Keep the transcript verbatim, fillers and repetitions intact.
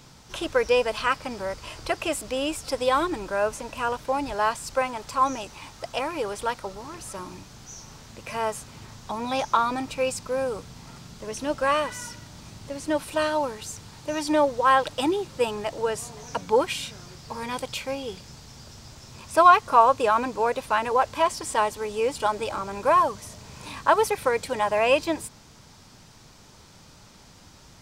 Keeper David Hackenberg took his bees to the almond groves in California last spring and told me the area was like a war zone because only almond trees grew. There was no grass, there was no flowers, there was no wild anything that was a bush or another tree. So I called the almond board to find out what pesticides were used on the almond groves. I was referred to another agency.